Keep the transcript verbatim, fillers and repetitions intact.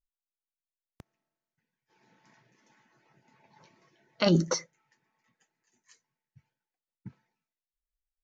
eight